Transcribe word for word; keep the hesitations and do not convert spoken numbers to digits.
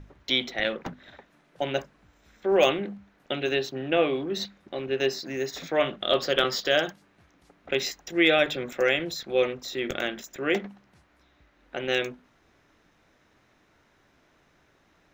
detail. On the front, under this nose, under this this front upside down stair, place three item frames, one, two, and three, and then